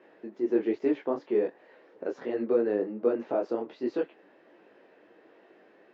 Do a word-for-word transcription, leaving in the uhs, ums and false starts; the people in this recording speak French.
de tes objectifs, je pense que ça serait une bonne, une bonne façon. Puis c'est sûr que